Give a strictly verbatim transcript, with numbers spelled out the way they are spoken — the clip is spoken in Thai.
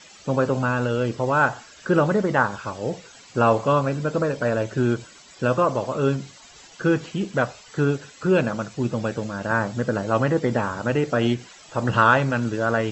ตรงไปตรงมาเลยเพราะว่าคือเราไม่ได้ไปด่าเขาเราก็ไม่ก็ไม่ได้ไปอะไรคือแล้วก็บอกว่าเออคือที่แบบคือเพื่อนอ่ะมันคุยตรงไปตรงมาได้ไม่เป็นไรเราไม่ได้ไปด่าไม่ได้ไปทำร้ายมันหรืออะไร